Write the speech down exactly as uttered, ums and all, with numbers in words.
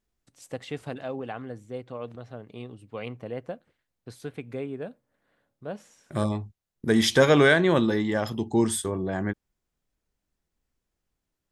بتستكشفها الاول عامله ازاي، تقعد مثلا ايه اسبوعين ثلاثه في الصيف الجاي ده بس. اه، ده يشتغلوا يعني ولا ياخدوا كورس ولا يعملوا؟